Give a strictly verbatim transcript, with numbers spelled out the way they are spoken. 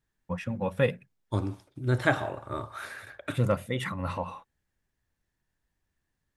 我生活费，哦，那太好了啊。是的，非常的好。